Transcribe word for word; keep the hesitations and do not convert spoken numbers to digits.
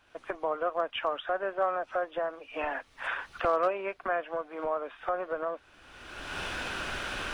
بالغ و چهارصد هزار نفر جمعیت، دارای یک مجموع بیمارستانی به نام